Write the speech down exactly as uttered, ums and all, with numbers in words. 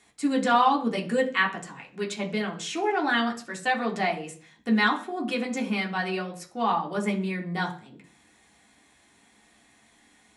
To a dog with a good appetite, which had been on short allowance for several days, the mouthful given to him by the old squaw was a mere nothing.